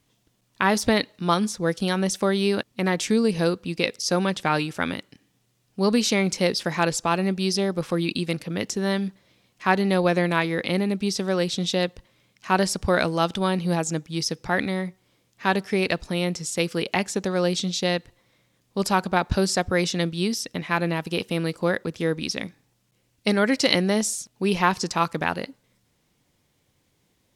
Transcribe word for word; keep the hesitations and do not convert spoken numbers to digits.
I've spent months working on this for you, and I truly hope you get so much value from it. We'll be sharing tips for how to spot an abuser before you even commit to them, how to know whether or not you're in an abusive relationship, how to support a loved one who has an abusive partner, how to create a plan to safely exit the relationship. We'll talk about post-separation abuse and how to navigate family court with your abuser. In order to end this, we have to talk about it.